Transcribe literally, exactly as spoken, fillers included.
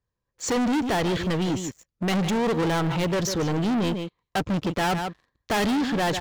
سندھی تاریخ نویس مہجور غلام حیدر سولنگی نے اپنی کتاب تاریخ راج